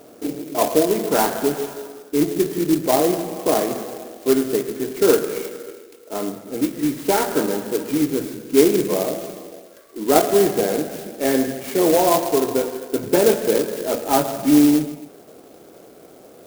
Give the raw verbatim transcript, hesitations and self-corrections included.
a holy practice instituted by Christ for the sake of his church. Um, and these, these sacraments that Jesus gave us represent and show off sort of the, the benefits of us being